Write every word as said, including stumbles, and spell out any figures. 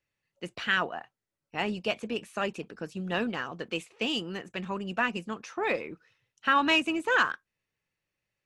There's power. Yeah, you get to be excited because you know now that this thing that's been holding you back is not true. How amazing is that?